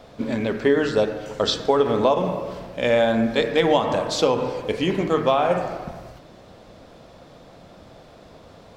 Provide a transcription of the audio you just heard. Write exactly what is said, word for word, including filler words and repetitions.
And their peers that are supportive and love them, and they, they want that. So if you can provide